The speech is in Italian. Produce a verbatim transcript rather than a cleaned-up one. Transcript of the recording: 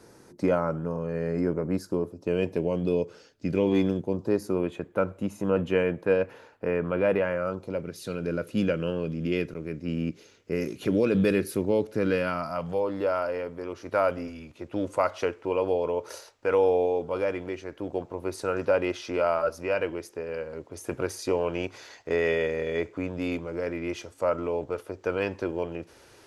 Tutti hanno e io capisco effettivamente quando ti trovi in un contesto dove c'è tantissima gente, eh, magari hai anche la pressione della fila, no, di dietro che ti eh, che vuole bere il suo cocktail e ha, ha voglia e ha velocità di che tu faccia il tuo lavoro, però magari invece tu con professionalità riesci a sviare queste, queste pressioni eh, e quindi magari riesci a farlo perfettamente con il